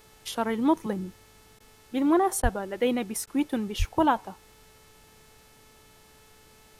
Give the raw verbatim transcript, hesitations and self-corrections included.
الشر المظلم. بالمناسبة، لدينا بسكويت بالشوكولاتة.